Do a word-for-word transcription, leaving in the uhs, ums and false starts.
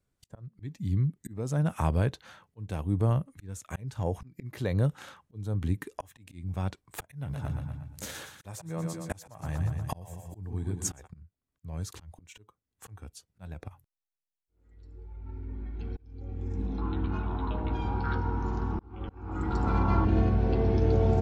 dann mit ihm über seine Arbeit und darüber, wie das Eintauchen in Klänge unseren Blick auf die Gegenwart verändern kann. Lassen wir uns erstmal ein auf unruhige Zeiten. Neues Klangkunststück von Götz Naleppa.